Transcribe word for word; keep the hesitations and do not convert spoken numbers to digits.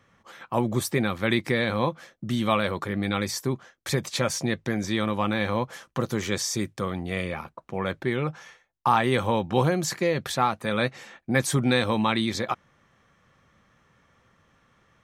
Augustina Velikého, bývalého kriminalistu, předčasně penzionovaného, protože si to nějak polepil, a jeho bohemské přátele, necudného malíře